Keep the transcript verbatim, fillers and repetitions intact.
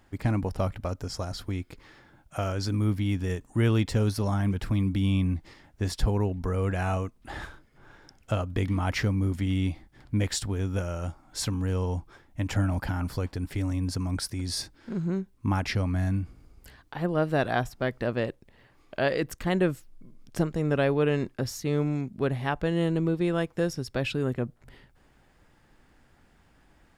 we kind of both talked about this last week, uh, is a movie that really toes the line between being this total broed out, uh, big macho movie mixed with uh, some real internal conflict and feelings amongst these mm-hmm. macho men. I love that aspect of it. Uh, it's kind of something that I wouldn't assume would happen in a movie like this, especially like a